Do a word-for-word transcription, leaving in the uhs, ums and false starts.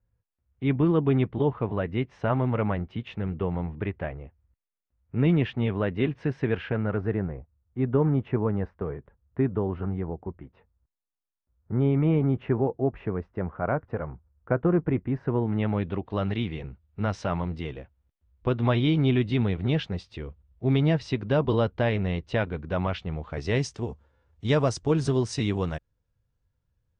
И было бы неплохо владеть самым романтичным домом в Британии. Нынешние владельцы совершенно разорены, и дом ничего не стоит, ты должен его купить. Не имея ничего общего с тем характером, который приписывал мне мой друг Ланривиен, на самом деле. Под моей нелюдимой внешностью у меня всегда была тайная тяга к домашнему хозяйству, я воспользовался его на